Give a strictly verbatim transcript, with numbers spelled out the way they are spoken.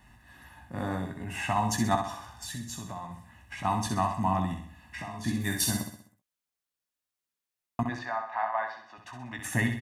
Äh, schauen Sie nach Südsudan, schauen Sie nach Mali, schauen Sie in den Zentren. Wir haben es ja teilweise zu tun mit Fake